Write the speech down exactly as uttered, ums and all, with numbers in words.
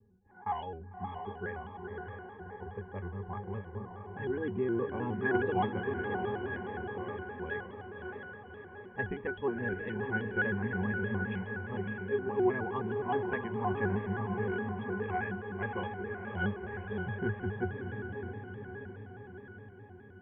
how you operate on the road. It's better than flying with. I really do. Um, and it's a much better than like, I think that's what like, in hindsight I might have liked as much. Like, it, when I, on, on second watch, I don't think I, I felt it.